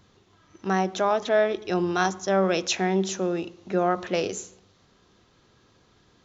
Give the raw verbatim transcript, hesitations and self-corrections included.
My daughter, you must return to your place.